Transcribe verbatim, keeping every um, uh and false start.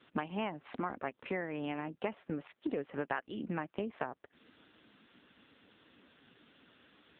My hands smart like fury, and I guess the mosquitoes have about eaten my face up.